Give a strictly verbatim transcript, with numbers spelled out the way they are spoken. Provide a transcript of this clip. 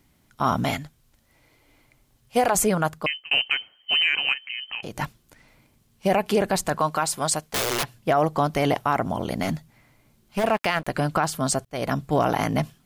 Aamen. Herra siunatko teitä. Herra kirkastakoon kasvonsa teille ja olkoon teille armollinen. Herra kääntäköön kasvonsa teidän puoleenne